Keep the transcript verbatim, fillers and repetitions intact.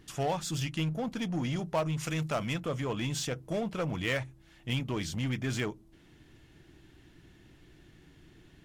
esforços de quem contribuiu para o enfrentamento à violência contra a mulher em dois mil e dezenove.